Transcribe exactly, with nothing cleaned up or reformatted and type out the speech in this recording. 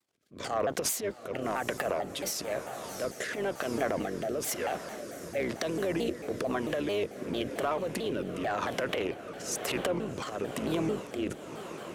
भारतस्य कर्णाटकराज्यस्य दक्षिणकन्नडमण्डलस्य बेळ्तङ्गडी उपमण्डले नेत्रावतीनद्याः तटे स्थितं भारतीयं तीर्थम्।